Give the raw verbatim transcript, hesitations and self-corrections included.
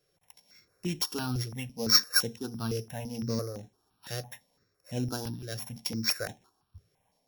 Each clown's wig was secured by a tiny ball or hat held by an elastic chin strap.